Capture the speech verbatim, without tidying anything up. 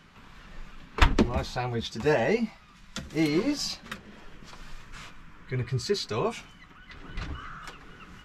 My sandwich today is going to consist of